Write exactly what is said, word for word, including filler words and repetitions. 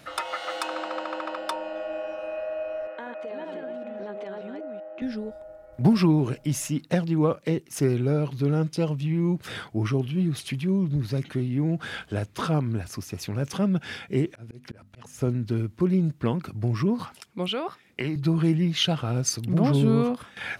L'interview du jour. Bonjour, ici Erdiwa et c'est l'heure de l'interview. Aujourd'hui au studio, nous accueillons la Tram, l'association La Tram, et avec la personne de Pauline Planck. Bonjour. Bonjour. Et d'Aurélie Charras. Bonjour. Bonjour.